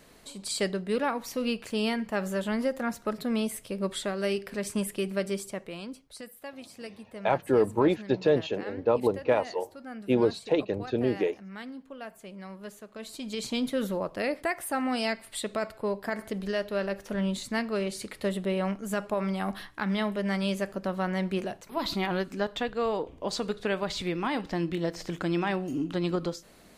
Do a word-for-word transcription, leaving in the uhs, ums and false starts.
Zgłosić się do Biura Obsługi Klienta w Zarządzie Transportu Miejskiego przy Alei Kraśnickiej dwadzieścia pięć, przedstawić legitymację. After a brief detention in Dublin Castle, he was taken to Newgate. Manipulacyjną w wysokości dziesięć złotych, tak samo jak w przypadku karty biletu elektronicznego, jeśli ktoś by ją zapomniał, a miałby na niej zakodowany bilet. Właśnie, ale dlaczego osoby, które właściwie mają ten bilet, tylko nie mają do niego dostępu?